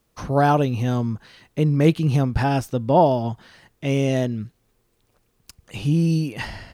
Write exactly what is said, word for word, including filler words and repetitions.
crowding him and making him pass the ball. And he